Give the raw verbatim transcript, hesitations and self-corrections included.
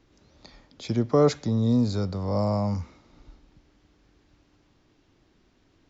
черепашки ниндзя два